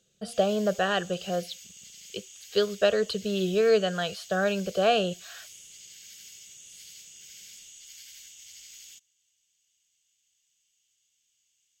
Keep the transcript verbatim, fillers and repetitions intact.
stay in the bed because it feels better to be here than like starting the day.